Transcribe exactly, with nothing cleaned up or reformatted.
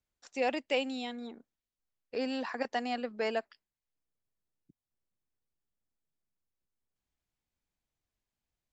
الاختيار التاني يعني، ايه الحاجة التانية اللي في بالك؟